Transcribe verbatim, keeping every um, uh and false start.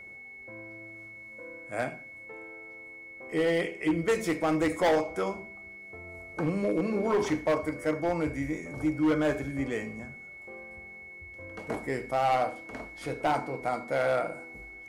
Eh? E invece quando è cotto un, un mulo ci porta il carbone di, di due metri di legna, perché fa settanta ottanta